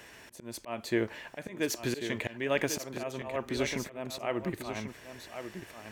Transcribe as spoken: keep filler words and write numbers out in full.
in this spot too. I think this position can be like a seven thousand dollars position for them, so I would be fine.